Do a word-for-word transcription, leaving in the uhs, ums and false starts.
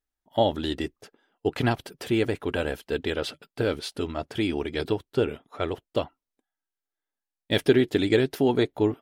avlidit och knappt tre veckor därefter deras dövstumma treåriga dotter Charlotta. Efter ytterligare två veckor